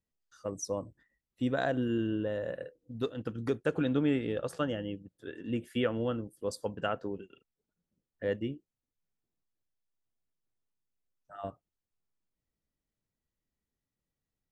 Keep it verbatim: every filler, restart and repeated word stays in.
خلصان. في بقى ال دو... انت بتج- بتاكل اندومي اصلا يعني بت... ليك فيه عموما في الوصفات بتاعته والحاجات دي؟ اه.